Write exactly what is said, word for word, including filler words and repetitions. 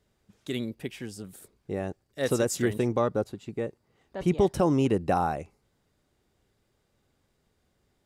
getting pictures of. Yeah. So that's your thing, Barb? That's what you get? That's, People yeah. tell me to die.